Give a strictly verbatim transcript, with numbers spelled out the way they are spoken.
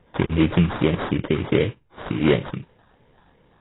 建立进实验室这些实验什么的。